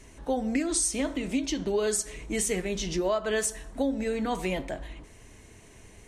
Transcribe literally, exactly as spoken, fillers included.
com mil cento e vinte e duas e servente de obras com mil e noventa.